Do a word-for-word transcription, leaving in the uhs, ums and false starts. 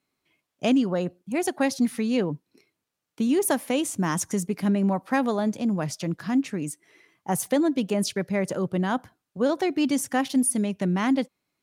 Anyway, here's a question for you. The use of face masks is becoming more prevalent in Western countries. As Finland begins to prepare to open up, will there be discussions to make them mandatory?